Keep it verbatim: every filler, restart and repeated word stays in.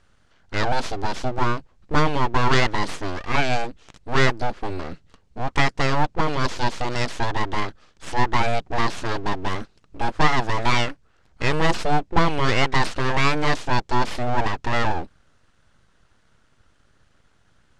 alo fugofugo kple ŋgɔ ɖe si eye woedo ƒome. Wo katã wokpɔ mɔsɔsɔ na srɔ̃ɖeɖe, srɔ̃ɖeyi kple srɔ̃gbegbe. Teƒe evelia, ame siwo kpɔ mɔ eɖe srɔ̃ la nye srɔ̃tɔ siwo le klalo.